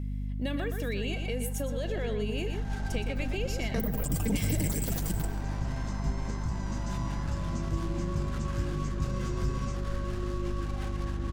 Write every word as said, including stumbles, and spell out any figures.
Number three is to literally take a vacation.